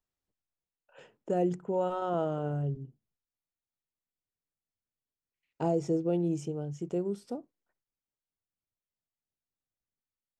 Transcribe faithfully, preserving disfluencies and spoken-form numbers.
Tal cual. Ah, esa es buenísima. ¿Sí te gustó?